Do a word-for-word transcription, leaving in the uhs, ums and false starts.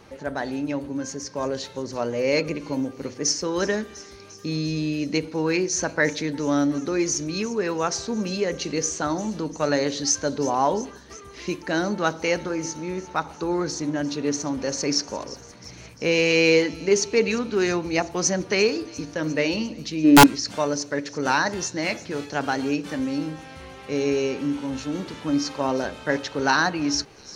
Trabalhei em algumas escolas de Pouso Alegre como professora e depois, a partir do ano dois mil, eu assumi a direção do Colégio Estadual, ficando até dois mil e quatorze na direção dessa escola. É, nesse período eu me aposentei e também de escolas particulares, né, que eu trabalhei também é, em conjunto com escola particular e escola